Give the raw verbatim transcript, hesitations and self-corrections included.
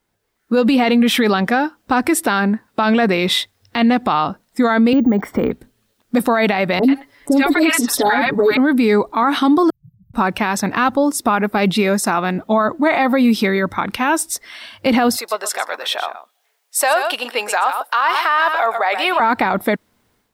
We'll be heading to Sri Lanka, Pakistan, Bangladesh, and Nepal through our Made mixtape. Before I dive in, don't, don't forget to subscribe, rate, and review our humble podcast on Apple, Spotify, JioSaavn, or wherever you hear your podcasts. It helps people discover the show. So, kicking things off, I have a reggae rock outfit